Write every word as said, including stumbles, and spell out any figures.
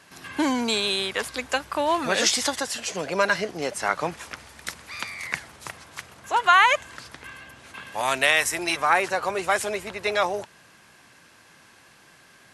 Nee, das klingt doch komisch. Aber du stehst auf der Zündschnur. Geh mal nach hinten jetzt, ja, komm. So weit? Oh, ne, sind nicht weiter. Komm, ich weiß doch nicht, wie die Dinger hoch...